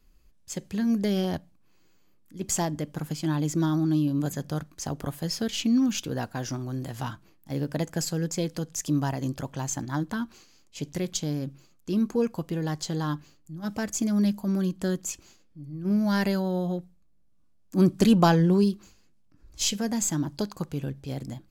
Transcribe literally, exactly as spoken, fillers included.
Se plâng de lipsa de profesionalism a unui învățător sau profesor și nu știu dacă ajung undeva. Adică cred că soluția e tot schimbarea dintr-o clasă în alta și trece timpul, copilul acela nu aparține unei comunități, nu are o, un trib al lui și vă dați seama, tot copilul pierde.